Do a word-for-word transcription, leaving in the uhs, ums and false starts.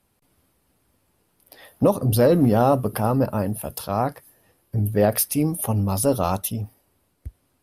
Noch im selben Jahr bekam er einen Vertrag im Werksteam von Maserati.